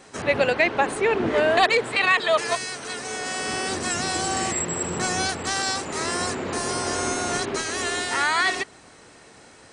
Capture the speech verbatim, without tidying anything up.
Le colocáis pasión, weón. Ay, ciérralo.